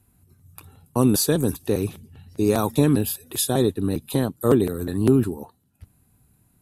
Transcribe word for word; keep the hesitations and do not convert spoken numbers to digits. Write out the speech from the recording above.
On the seventh day, the alchemists decided to make camp earlier than usual.